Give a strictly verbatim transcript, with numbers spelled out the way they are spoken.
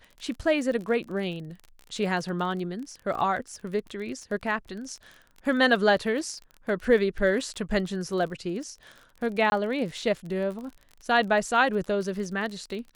She plays at a great reign. She has her monuments, her arts, her victories, her captains, her men of letters, her privy purse to pension celebrities, her gallery of chefs-d'oeuvre, side by side with those of His Majesty,